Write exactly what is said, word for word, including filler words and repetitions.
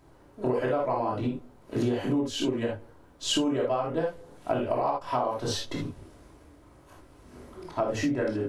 نروح إلى الرمادي اللي هي حدود سوريا. سوريا باردة، العراق حرارة ستين. هذا شو يدلل؟